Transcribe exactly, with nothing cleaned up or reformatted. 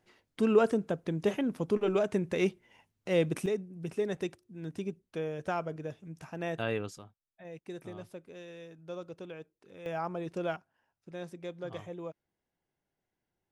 طول الوقت انت بتمتحن، فطول الوقت انت ايه، آه بتلاقي بتلاقي نتيجة نتيجة آه، تعبك ده، امتحانات ايوه صح. آه كده تلاقي اه. نفسك آه، الدرجة طلعت، آه عملي طلع، فتلاقي نفسك جايب درجة اه. حلوة.